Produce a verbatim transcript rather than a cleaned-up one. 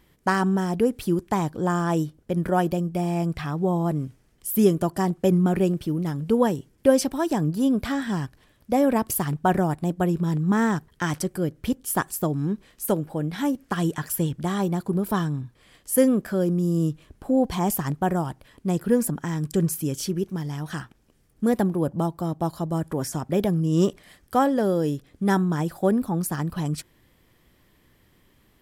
ตามมาด้วยผิวแตกลายเป็นรอยแดงๆถาวรเสี่ยงต่อการเป็นมะเร็งผิวหนังด้วยโดยเฉพาะอย่างยิ่งถ้าหากได้รับสารปรอทในปริมาณมากอาจจะเกิดพิษสะสมส่งผลให้ไตอักเสบได้นะคุณผู้ฟังซึ่งเคยมีผู้แพ้สารปรอทในเครื่องสำอางจนเสียชีวิตมาแล้วค่ะเมื่อตำรวจบก.ปคบ.ตรวจสอบได้ดังนี้ก็เลยนำหมายค้นของศาลแขวง